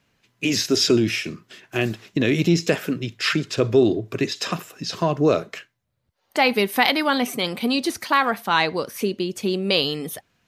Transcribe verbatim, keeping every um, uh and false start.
is the solution. And, you know, it is definitely treatable, but it's tough. It's hard work. David, for anyone listening, can you just clarify what C B T means?